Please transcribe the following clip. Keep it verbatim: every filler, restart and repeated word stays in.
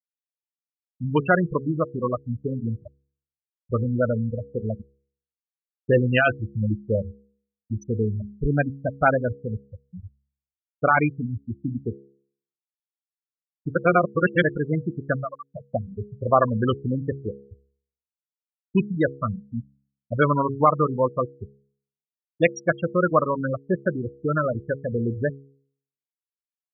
Un vociare improvviso attirò l'attenzione di un po'. Proveniva dall'ingresso della vita. Bene ne altri sono lì fuori, disse Dana, prima di scappare verso le stazioni. Trari si iniziò subito. Si fece dar proteggere i presenti che si andavano assaltando e si trovarono velocemente fuori. Tutti gli assanti avevano lo sguardo rivolto al cielo. L'ex cacciatore guardò nella stessa direzione alla ricerca dell'oggetto